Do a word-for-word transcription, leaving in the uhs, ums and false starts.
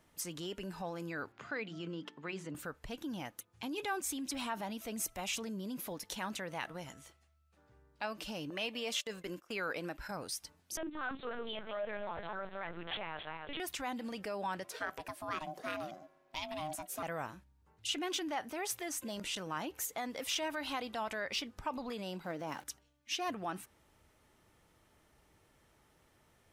It's a gaping hole in your pretty unique reason for picking it, and you don't seem to have anything especially meaningful to counter that with. Okay, maybe I should have been clearer in my post. Sometimes when we invite our friends, we chat. We just randomly go on the topic of wedding planning, baby names, et cetera. She mentioned that there's this name she likes, and if she ever had a daughter, she'd probably name her that. She had one